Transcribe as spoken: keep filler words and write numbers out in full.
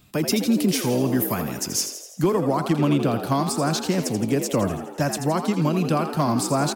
by taking control of your finances. Go to rocketmoney dot com slash cancel to get started. That's rocketmoney dot com slash